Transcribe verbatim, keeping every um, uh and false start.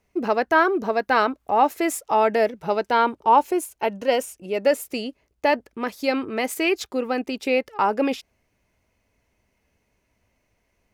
भवतां भवताम् आऴीस् आर्डर् भवताम् आऴीस् अड्रेस् यदस्ति तद् मह्यं मेसेज् कुर्वन्ति चेत् आगमिष्यामि।